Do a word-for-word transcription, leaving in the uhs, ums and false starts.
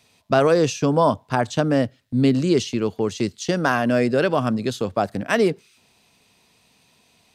برای شما پرچم ملی شیر و خورشید چه معنایی داره با هم دیگه صحبت کنیم. علی،